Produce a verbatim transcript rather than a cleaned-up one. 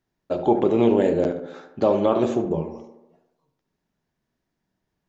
La Copa de Noruega del Nord de futbol.